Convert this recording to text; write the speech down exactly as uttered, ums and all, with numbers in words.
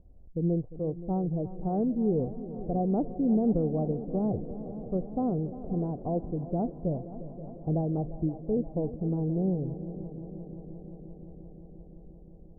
The minstrel's song has charmed you, but I must remember what is right, for songs cannot alter justice, and I must be faithful to my name.